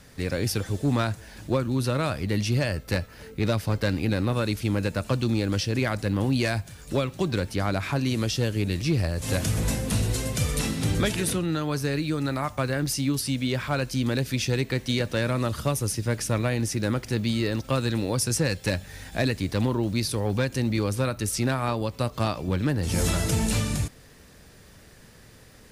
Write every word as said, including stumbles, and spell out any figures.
لرئيس الحكومة والوزراء إلى الجهات، إضافة إلى النظر في مدى تقدم المشاريع التنموية والقدرة على حل مشاغل الجهات. مجلس وزاري انعقد أمس يوصي بإحالة ملف شركة الطيران الخاصة سيفاكس لاينز إلى مكتب إنقاذ المؤسسات التي تمر بصعوبات بوزارة الصناعة والطاقة والمناجم.